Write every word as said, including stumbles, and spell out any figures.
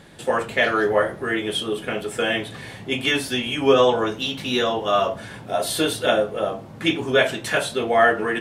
as far as category radius and those kinds of things. It gives the U L or the E T L uh, uh, uh, uh, people who actually test the wire and rated